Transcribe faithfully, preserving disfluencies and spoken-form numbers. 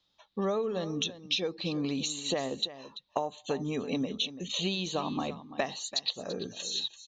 Roland jokingly said of the new image, "These are my best clothes."